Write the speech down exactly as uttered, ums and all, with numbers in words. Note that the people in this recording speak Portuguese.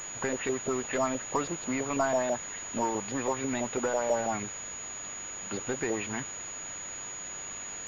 tem efeito extremamente positivo na, no desenvolvimento da, dos bebês, né?